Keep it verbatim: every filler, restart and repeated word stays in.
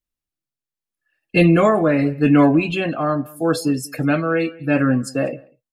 In Norway, the Norwegian Armed Forces commemorate Veterans Day.